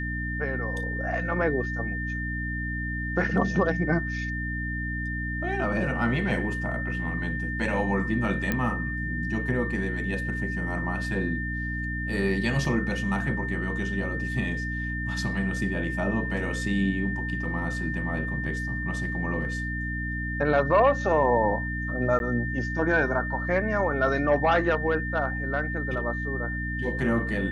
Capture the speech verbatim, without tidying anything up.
pero eh, no me gusta mucho. Pero bueno. Bueno, a ver, a mí me gusta personalmente, pero volviendo al tema, yo creo que deberías perfeccionar más el, eh, ya no solo el personaje, porque veo que eso ya lo tienes más o menos idealizado, pero sí un poquito más el tema del contexto. No sé cómo lo ves. ¿En las dos o en la historia de Dracogenia o en la de No vaya vuelta el ángel de la basura? Yo creo que el